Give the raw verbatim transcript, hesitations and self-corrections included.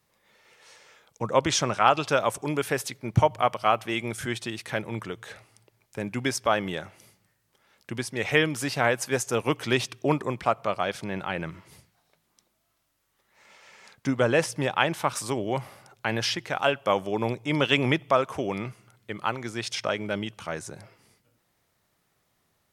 Und ob ich schon radelte auf unbefestigten Pop-up-Radwegen, fürchte ich kein Unglück. Denn du bist bei mir. Du bist mir Helm, Sicherheitsweste, Rücklicht und unplattbar Reifen in einem. Du überlässt mir einfach so eine schicke Altbauwohnung im Ring mit Balkon im Angesicht steigender Mietpreise.